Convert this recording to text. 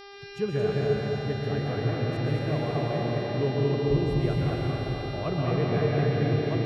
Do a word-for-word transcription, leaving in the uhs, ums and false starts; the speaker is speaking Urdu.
چڑ گیا کہ ڈرائیور نے مستری کا اور میں لوگوں کو ٹھوس دیا تھا اور میرے بیٹھنے کے لیے بہت